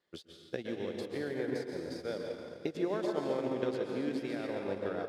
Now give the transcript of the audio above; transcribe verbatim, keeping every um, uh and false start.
that you will experience in the sim. If you are someone who doesn't use the add-on linker app